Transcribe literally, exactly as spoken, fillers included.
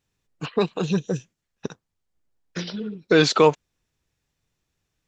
Ouais, je comprends.